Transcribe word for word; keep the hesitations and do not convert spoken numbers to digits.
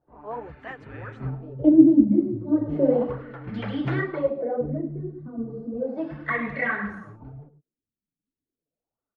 Oh, that's worse than me. In the Discord show, the D J played progressive house music and trance.